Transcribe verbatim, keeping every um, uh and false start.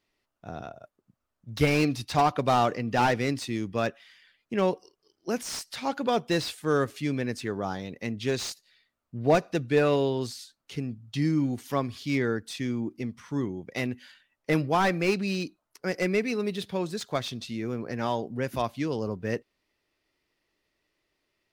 uh, game to talk about and dive into. But, you know, let's talk about this for a few minutes here, Ryan, and just what the Bills can do from here to improve, and and why maybe, and maybe let me just pose this question to you, and, and I'll riff off you a little bit.